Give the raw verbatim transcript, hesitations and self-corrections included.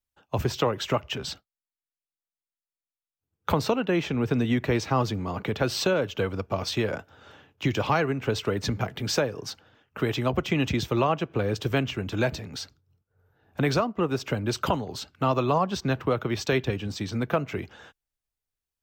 of historic structures. Consolidation within the U K's housing market has surged over the past year due to higher interest rates impacting sales, creating opportunities for larger players to venture into lettings. An example of this trend is Connells, now the largest network of estate agencies in the country,